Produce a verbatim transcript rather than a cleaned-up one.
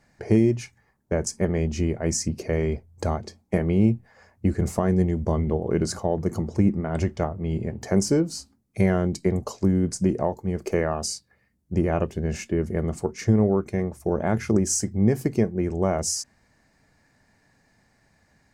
page. That's magick dot me. You can find the new bundle. It is called the Complete Magic dot me Intensives and includes the Alchemy of Chaos, the Adept Initiative, and the Fortuna Working for actually significantly less